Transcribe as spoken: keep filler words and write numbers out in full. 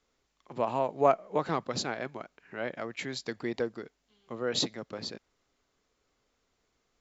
about how what what kind of person I am what right I would choose the greater good over a single person